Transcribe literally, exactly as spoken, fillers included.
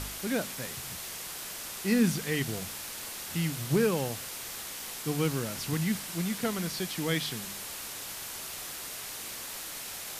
Look at that faith. Is able. He will deliver us. When you when you come in a situation